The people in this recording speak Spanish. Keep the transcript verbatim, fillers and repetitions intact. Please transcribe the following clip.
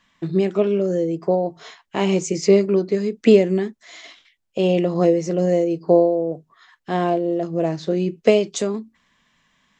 Los miércoles los dedico a ejercicios de glúteos y piernas. Eh, los jueves se los dedico a los brazos y pecho.